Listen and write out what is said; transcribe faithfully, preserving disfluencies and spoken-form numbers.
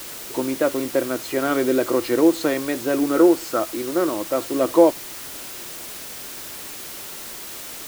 Comitato Internazionale della Croce Rossa e Mezzaluna Rossa in una nota sulla COP